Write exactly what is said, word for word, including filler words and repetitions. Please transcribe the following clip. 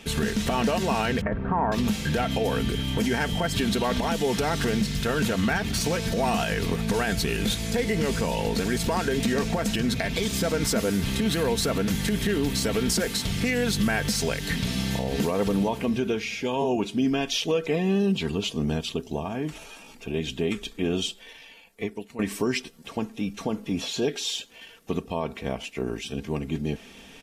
Found online at carm dot org. When you have questions about Bible doctrines, turn to Matt Slick Live for answers. Taking your calls and responding to your questions at eight seven seven, two oh seven, two two seven six. Here's Matt Slick. All right, everyone, welcome to the show. It's me, Matt Slick, and you're listening to Matt Slick Live. Today's date is April twenty-first, twenty twenty-six for the podcasters. And if you want to give me a